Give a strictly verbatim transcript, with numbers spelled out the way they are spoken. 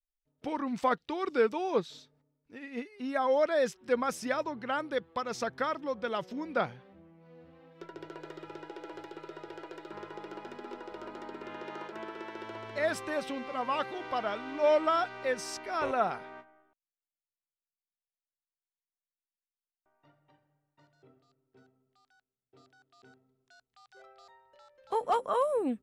por un factor de dos. Y, y ahora es demasiado grande para sacarlo de la funda. Este es un trabajo para Lola Escala. Oh, oh, oh.